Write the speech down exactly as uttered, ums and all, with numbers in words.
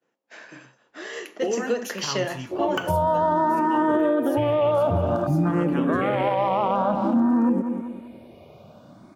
That's Orange a good question. County Forest. Summer County.